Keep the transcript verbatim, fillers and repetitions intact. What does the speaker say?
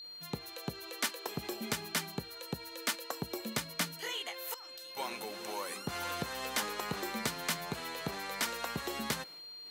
Bongo Boy.